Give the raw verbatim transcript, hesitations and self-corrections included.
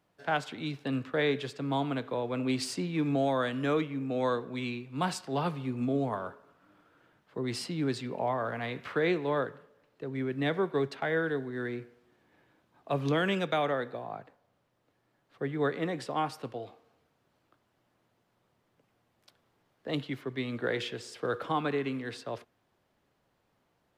Pastor Ethan prayed just a moment ago, when we see you more and know you more, we must love you more, for we see you as you are. And I pray, Lord, that we would never grow tired or weary of learning about our God, for you are inexhaustible. Thank you for being gracious, for accommodating yourself.